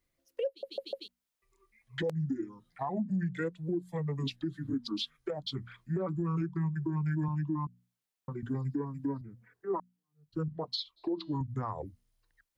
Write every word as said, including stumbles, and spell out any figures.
Gummy bear, how do we get more fun of those Biffy pictures? That's it. You are granny, granny, granny, granny, granny, granny, granny, granny. Here are ten bucks. Go to him now.